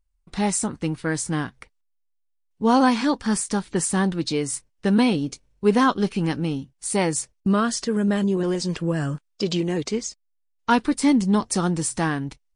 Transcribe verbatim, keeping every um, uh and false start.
Prepare something for a snack. While I help her stuff the sandwiches, the maid, without looking at me, says, Master Emmanuel isn't well, did you notice? I pretend not to understand,